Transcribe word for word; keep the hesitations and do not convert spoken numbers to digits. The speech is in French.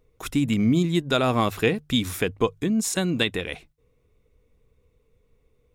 coûter des milliers de dollars en frais, puis vous ne faites pas une scène d'intérêt.